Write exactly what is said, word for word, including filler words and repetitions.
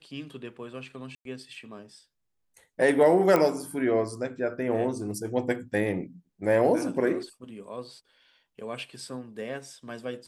quinto depois, eu acho que eu não cheguei a assistir mais. É igual o Velozes e Furiosos, né? Que já tem É, onze, não sei quanto é que tem. Não é onze cara, por aí? Velozes e Furiosos, eu acho que são dez, mas vai